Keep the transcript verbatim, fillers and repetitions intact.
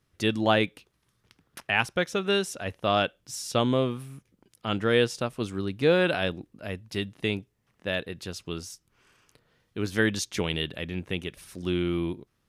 did like aspects of this. I thought some of Andrea's stuff was really good. I I did think that it just was, it was very disjointed. I didn't think it flew